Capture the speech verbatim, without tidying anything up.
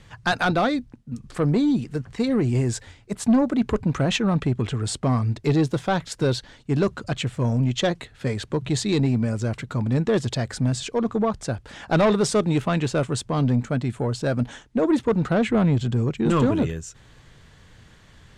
And, and I, for me, the theory is it's nobody putting pressure on people to respond. It is the fact that you look at your phone, you check Facebook, you see an emails after coming in, there's a text message, oh, look at WhatsApp. And all of a sudden you find yourself responding twenty-four seven. Nobody's putting pressure on you to do it. You're just Nobody doing it. is.